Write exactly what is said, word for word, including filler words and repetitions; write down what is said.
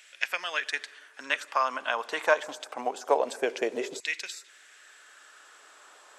If I'm elected in the next Parliament, I will take actions to promote Scotland's fair trade nation status.